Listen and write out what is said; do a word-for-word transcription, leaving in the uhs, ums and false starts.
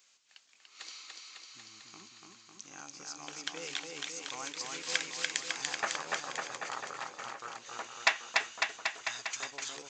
Yeah, it's just gonna be big. It's going to be big. I have trouble with